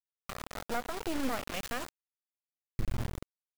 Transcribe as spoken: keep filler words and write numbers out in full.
เราต้องกินบ่อยไหมคะ